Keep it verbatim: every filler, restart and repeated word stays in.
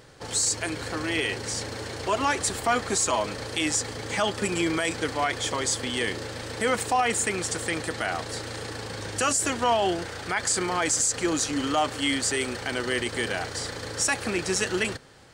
And careers. What I'd like to focus on is helping you make the right choice for you. Here are five things to think about. Does the role maximise the skills you love using and are really good at? Secondly, does it link